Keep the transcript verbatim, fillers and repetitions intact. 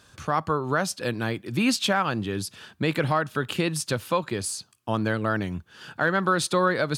proper rest at night, these challenges make it hard for kids to focus on their learning. I remember a story of a